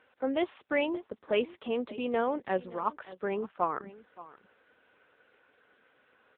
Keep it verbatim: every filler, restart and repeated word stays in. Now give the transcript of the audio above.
From this spring, the place came to be known as Rock Spring Farm.